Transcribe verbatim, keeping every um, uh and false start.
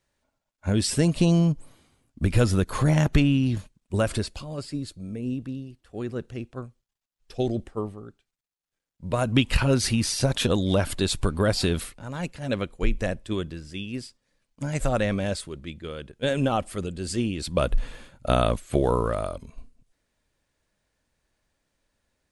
I was thinking because of the crappy leftist policies, maybe toilet paper, total pervert. But because he's such a leftist progressive, and I kind of equate that to a disease, I thought M S would be good. Not for the disease, but uh, for... Um,